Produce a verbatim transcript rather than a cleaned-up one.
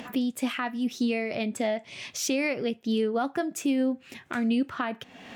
Happy to have you here and to share it with you. Welcome to our new podcast.